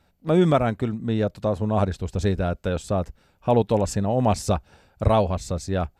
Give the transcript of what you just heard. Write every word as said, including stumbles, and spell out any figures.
mä ymmärrän kyllä, Mia, tota sun ahdistusta siitä, että jos sä haluat olla siinä omassa rauhassasi ja